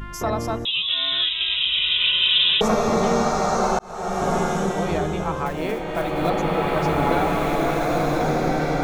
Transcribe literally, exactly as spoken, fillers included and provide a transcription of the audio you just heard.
salah satu oh ya, ini A H Y tadi bilang sudah dikasih juga